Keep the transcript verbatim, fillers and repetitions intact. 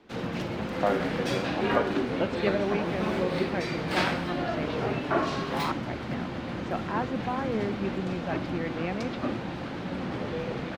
Let's give it a week and we'll be part of that conversation right now. So as a buyer, you can use that to your advantage.